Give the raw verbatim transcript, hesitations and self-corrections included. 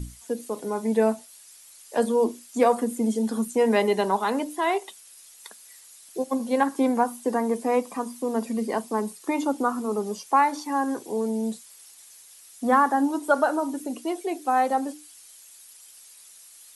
Tipps dort immer wieder. Also die Outfits, die dich interessieren, werden dir dann auch angezeigt. Und je nachdem, was dir dann gefällt, kannst du natürlich erstmal einen Screenshot machen oder so speichern. Und ja, dann wird es aber immer ein bisschen knifflig, weil dann bist